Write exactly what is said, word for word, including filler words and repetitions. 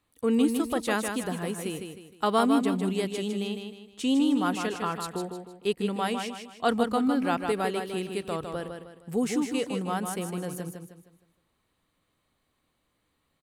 انیس سو پچاس کی دہائی سے عوامی جمہوریہ چین نے چینی مارشل آرٹس کو ایک نمائش اور مکمل رابطے والے کھیل کے طور پر ووشو کے عنوان سے منظم